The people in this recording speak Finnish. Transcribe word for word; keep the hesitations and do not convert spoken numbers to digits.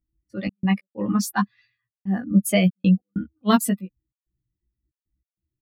näkökulmasta. Mutta se, että niin lapset